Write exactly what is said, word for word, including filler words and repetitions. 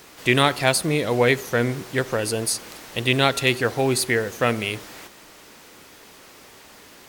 Do not cast me away from your presence, and do not take your Holy Spirit from me.